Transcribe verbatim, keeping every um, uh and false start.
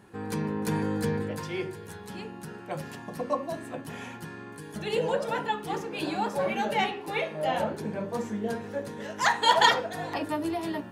Cachí. ¿Qué? Tramposa. Tú eres mucho más tramposo que yo, solo que no te das cuenta. Tramposo ya. Hay familias en las